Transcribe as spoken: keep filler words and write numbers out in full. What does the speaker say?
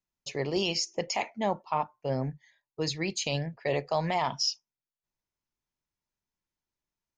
released, the techno-pop boom was reaching critical mass.